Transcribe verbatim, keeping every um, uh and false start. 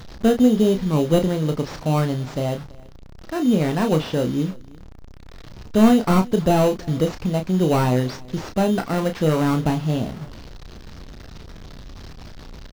Buckley gave him a withering look of scorn and said, "Come here and I will show you." Throwing off the belt and disconnecting the wires, he spun the armature around by hand.